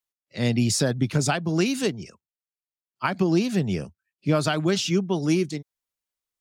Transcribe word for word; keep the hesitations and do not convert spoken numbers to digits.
And he said, because I believe in you. I believe in you. He goes, I wish you believed in